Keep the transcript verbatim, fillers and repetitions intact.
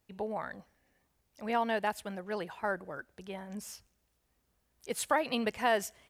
born. And we all know that's when the really hard work begins. It's frightening because